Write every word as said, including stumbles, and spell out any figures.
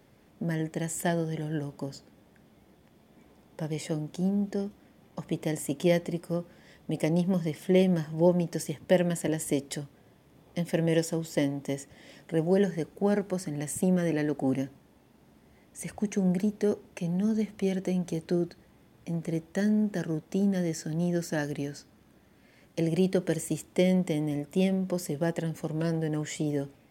Maltrazados de los Locos. Pabellón quinto, hospital psiquiátrico, mecanismos de flemas, vómitos y espermas al acecho. Enfermeros ausentes, revuelos de cuerpos en la cima de la locura. Se escucha un grito que no despierta inquietud entre tanta rutina de sonidos agrios. El grito persistente en el tiempo se va transformando en aullido.